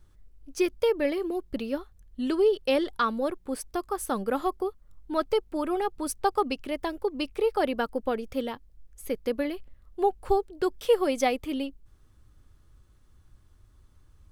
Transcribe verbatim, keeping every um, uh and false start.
ଯେତେବେଳେ ମୋ ପ୍ରିୟ Louis L' ଆମୋର୍ ପୁସ୍ତକ ସଂଗ୍ରହକୁ ମୋତେ ପୁରୁଣା ପୁସ୍ତକ ବିକ୍ରେତାଙ୍କୁ ବିକ୍ରି କରିବାକୁ ପଡ଼ିଥିଲା, ସେତେବେଳେ ମୁଁ ଖୁବ୍ ଦୁଃଖୀ ହୋଇଯାଇଥିଲି।